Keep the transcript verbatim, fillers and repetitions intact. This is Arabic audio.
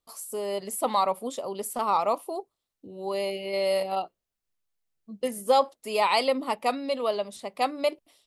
شخص لسه معرفوش او لسه هعرفه. وبالظبط، يا عالم هكمل ولا مش هكمل.